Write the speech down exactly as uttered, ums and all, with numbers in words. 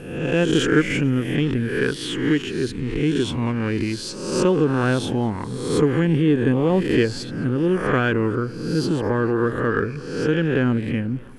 A description of painting this, which is contagious among ladies, seldom lasts long. So when he had been well kissed and a little cried over, Missus Bartle recovered, set him down again,